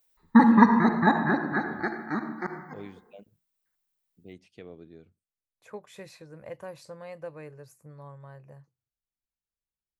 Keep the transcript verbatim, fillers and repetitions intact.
O yüzden beyti kebabı diyorum. Çok şaşırdım. Et haşlamaya da bayılırsın normalde.